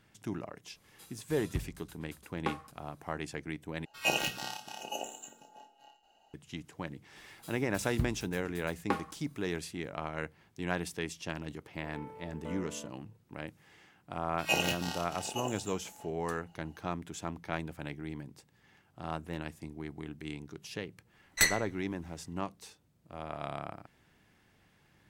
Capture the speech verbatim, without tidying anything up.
It's too large. It's very difficult to make twenty uh, parties agree to any G twenty. And again, as I mentioned earlier, I think the key players here are the United States, China, Japan, and the Eurozone, right? Uh, and uh, as long as those four can come to some kind of an agreement, uh, then I think we will be in good shape. But that agreement has not uh,